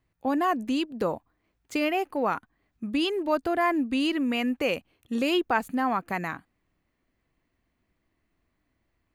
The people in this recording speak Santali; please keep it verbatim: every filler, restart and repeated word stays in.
ᱚᱱᱟ ᱫᱵᱤᱯ ᱫᱚ ᱪᱮᱬᱮ ᱠᱚᱣᱟᱜ ᱵᱤᱱᱵᱚᱛᱚᱨᱟᱱ ᱵᱤᱨ ᱢᱮᱱᱛᱮ ᱞᱟᱹᱭ ᱯᱟᱥᱱᱟᱣ ᱟᱠᱟᱱᱟ ᱾